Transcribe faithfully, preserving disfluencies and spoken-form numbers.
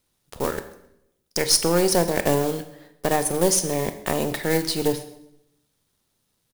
important. Their stories are their own, but as a listener, I encourage you to